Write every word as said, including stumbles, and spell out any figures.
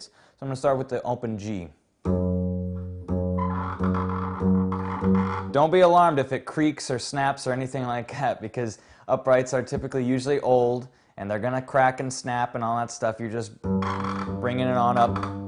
So I'm going to start with the open G. Don't be alarmed if it creaks or snaps or anything like that, because uprights are typically usually old and they're going to crack and snap and all that stuff. You're just bringing it on up.